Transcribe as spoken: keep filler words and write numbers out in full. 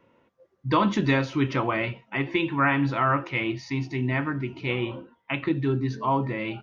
Don't you dare switch away. I think rhymes are okay since they never decay. I could do this all day.